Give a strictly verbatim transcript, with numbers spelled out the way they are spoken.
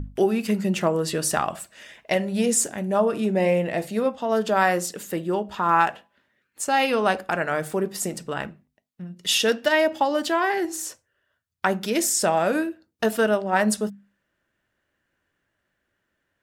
All you can control is yourself. And yes, I know what you mean. If you apologize for your part, say you're like, I don't know, forty percent to blame. Should they apologize? I guess so, if it aligns with